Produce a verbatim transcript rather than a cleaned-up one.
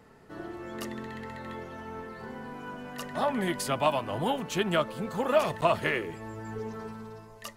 Am niks zabawa no mowcie, jakim korapa, hej.